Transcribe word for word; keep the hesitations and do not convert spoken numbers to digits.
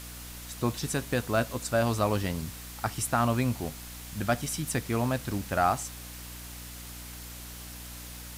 sto třicet pět let od svého založení a chystá novinku. dva tisíce kilometrů tras,